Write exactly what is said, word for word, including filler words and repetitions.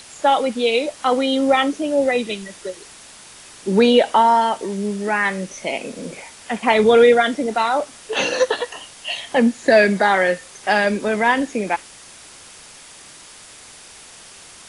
start with you. Are we ranting or raving this week? We are ranting. Okay, what are we ranting about? I'm so embarrassed. Um, we're ranting about